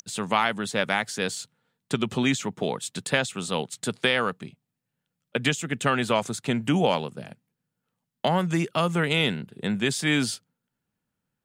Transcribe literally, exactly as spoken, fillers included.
survivors have access to the police reports, to test results, to therapy. A district attorney's office can do all of that. On the other end, and this is